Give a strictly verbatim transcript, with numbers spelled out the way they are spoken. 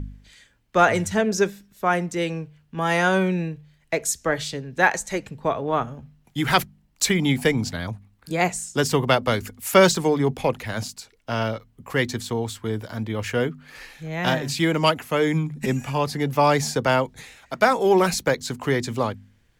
But in terms of finding my own expression, that's taken quite a while. You have two new things now. Yes. Let's talk about both. First of all, your podcast, uh, Creative Source with Andy Osho. Yeah. Uh, it's you and a microphone imparting advice about about all aspects of creative life.